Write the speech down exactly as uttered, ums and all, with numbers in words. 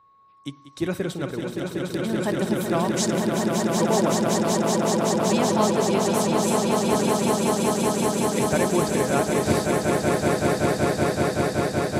Y quiero haceros una pregunta. Estaré en vuestra edad.